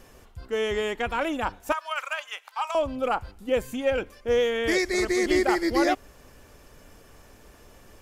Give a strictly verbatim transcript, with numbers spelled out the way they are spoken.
Eh, Catalina, Samuel Reyes, Alondra, Yesiel, eh,